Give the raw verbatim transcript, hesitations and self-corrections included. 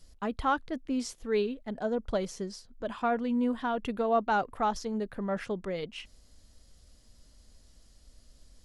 I talked at these three and other places, but hardly knew how to go about crossing the commercial bridge.